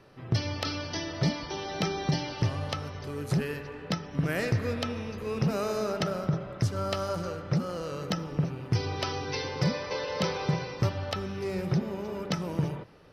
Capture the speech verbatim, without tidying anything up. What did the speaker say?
तुझे मैं गुनगुनाना चाहता हूँ अपने होठों